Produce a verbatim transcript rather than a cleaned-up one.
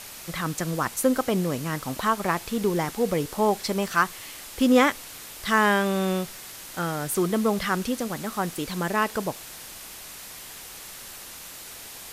ธรรมจังหวัดซึ่งก็เป็นหน่วยงานของภาครัฐที่ดูแลผู้บริโภคใช่ไหมคะทีเนี้ยทางศูนย์ดำรงธรรมที่จังหวัดนครศรีธรรมราชก็บอก